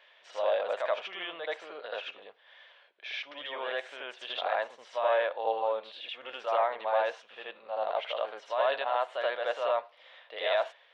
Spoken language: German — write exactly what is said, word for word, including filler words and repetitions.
zwei, weil es gab einen Studienwechsel, äh, Studien, Studiowechsel zwischen eins und zwei und ich würde sagen, die meisten finden dann ab Staffel zwei den Artstyle besser. Der erste